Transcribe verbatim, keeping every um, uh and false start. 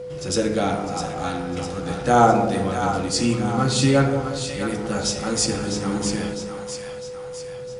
Se acerca a los protestantes o al catolicismo, además llegan en estas ansias de una